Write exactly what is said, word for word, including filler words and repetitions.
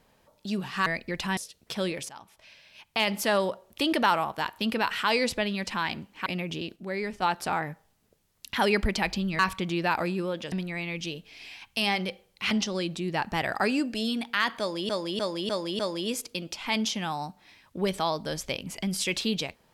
you have your time to kill yourself. And so think about all of that. Think about how you're spending your time, how energy, where your thoughts are, how you're protecting your, have to do that, or you will just in your energy and eventually do that better. Are you being at the least, the least, the least, the least, the least intentional with all of those things and strategic?